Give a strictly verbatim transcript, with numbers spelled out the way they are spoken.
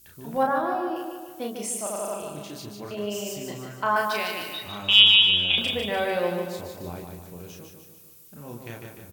What I think is sort of Which is a work in similar our journey, as the entrepreneurial soft light in Photoshop. And we'll get